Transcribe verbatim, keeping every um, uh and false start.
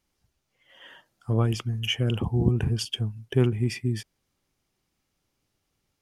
A wise man shall hold his tongue till he sees it.